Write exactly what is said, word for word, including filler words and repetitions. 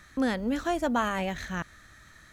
เหมือนไม่ค่อยสบายอะค่ะ